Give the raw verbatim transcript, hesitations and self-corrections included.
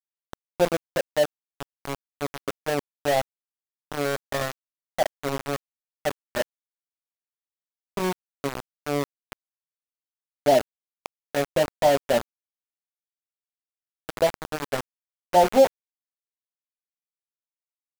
Now, what